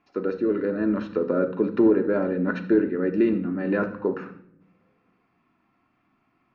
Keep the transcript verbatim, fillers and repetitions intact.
Sellest julgen ennustada, et kultuuri pealinnaks pürgivaid linnu meil jätkub.